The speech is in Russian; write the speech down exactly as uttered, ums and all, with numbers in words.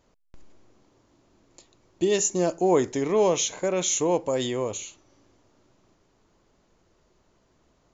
песня ой ты рожь хорошо поешь